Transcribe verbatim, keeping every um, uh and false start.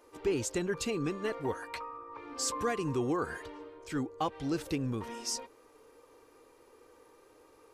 Based Entertainment Network. Spreading the word through uplifting movies.